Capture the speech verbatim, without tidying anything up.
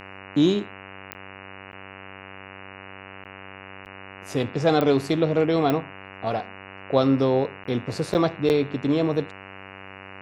y se empiezan a reducir los errores humanos. Ahora, cuando el proceso de, de, que teníamos de